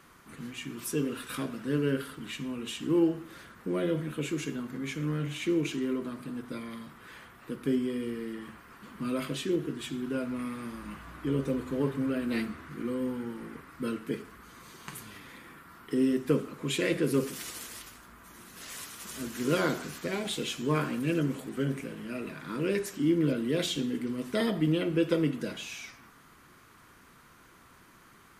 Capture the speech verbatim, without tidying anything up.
כמי שיוצא ולקחה בדרך לשמוע לשיעור, הוא היה גם כן חשוב שגם כמי שנוער לשיעור, שיהיה לו גם כן את הדפי מהלך השיעור, כדי שהוא ידע מה, יהיה לו את המקורות מול העיניים, ולא בעל פה. טוב, הקושיה היא כזאת. הגר"א כתב שהשבועה איננה מכוונת לעלייה לארץ, כי אם לעלייה שמגמתה בניין בית המקדש.